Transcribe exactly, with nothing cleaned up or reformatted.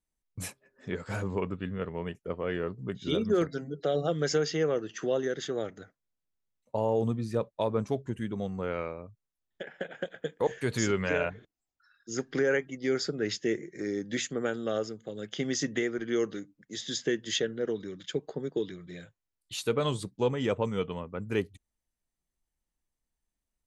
Yok abi, onu bilmiyorum. Onu ilk defa gördüm de Şeyi güzelmiş. gördün mü? Talha mesela şey vardı. Çuval yarışı vardı. Aa, onu biz yap. Aa, ben çok kötüydüm onunla ya. Çok kötüydüm ya. Zıplayarak, zıplayarak gidiyorsun da işte e, düşmemen lazım falan. Kimisi devriliyordu. Üst üste düşenler oluyordu. Çok komik oluyordu ya. İşte ben o zıplamayı yapamıyordum abi. Ben direkt